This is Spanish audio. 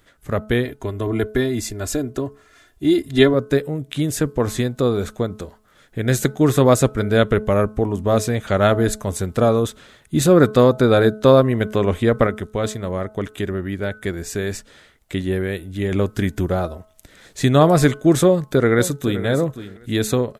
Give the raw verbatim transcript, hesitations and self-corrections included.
frappé con doble P y sin acento, y llévate un quince por ciento de descuento. En este curso vas a aprender a preparar polos base, jarabes, concentrados y sobre todo te daré toda mi metodología para que puedas innovar cualquier bebida que desees que lleve hielo triturado. Si no amas el curso, te regreso tu dinero y eso